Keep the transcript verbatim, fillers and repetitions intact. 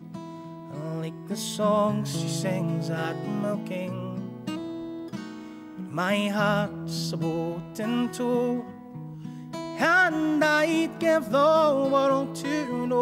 And like the songs she sings at milking, my heart's a boat in tow, and I'd give the world to know